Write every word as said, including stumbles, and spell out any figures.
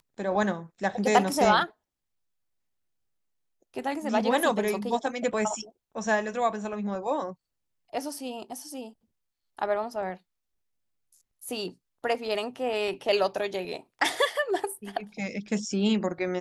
Pero bueno, la gente, ¿Qué tal no que sé. se va? ¿Qué tal que se va? Y Yo bueno, casi pero pensó que ya vos también te puedes ir. O sea, el otro va a pensar lo mismo de vos. Eso sí, eso sí. A ver, vamos a ver. Sí, prefieren que, que el otro llegue más Sí, es tarde. que, es que sí, porque me,